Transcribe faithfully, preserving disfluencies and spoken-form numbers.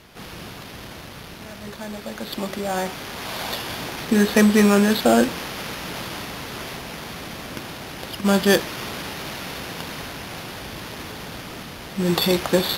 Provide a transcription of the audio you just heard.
Having kind of like a smoky eye. Do the same thing on this side. Smudge it. And then take this